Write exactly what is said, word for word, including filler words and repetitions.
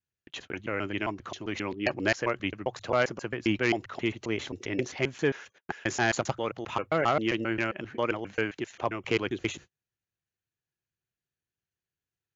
which is where you're you know, on the solution on the network, the box twice, but it's very computationally intensive. It's uh, some lot of power, and you know, and a lot of just public cable information.